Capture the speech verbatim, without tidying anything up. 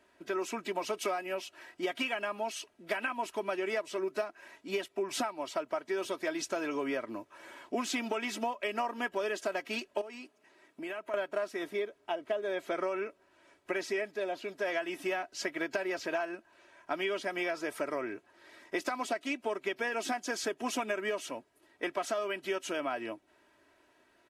de los últimos ocho años, y aquí ganamos, ganamos con mayoría absoluta y expulsamos al Partido Socialista del Gobierno. Un simbolismo enorme poder estar aquí hoy, mirar para atrás y decir: alcalde de Ferrol, presidente de la Xunta de Galicia, secretaria xeral, amigos y amigas de Ferrol. Estamos aquí porque Pedro Sánchez se puso nervioso el pasado veintiocho de mayo.